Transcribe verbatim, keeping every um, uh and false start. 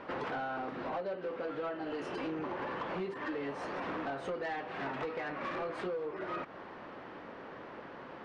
uh, other local journalists in his place uh, so that uh, they can also